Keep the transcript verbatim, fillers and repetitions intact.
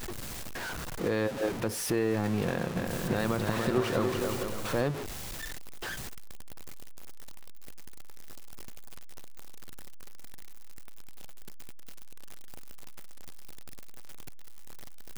آه بس يعني آه يعني ما ارتحتلوش قوي، فاهم؟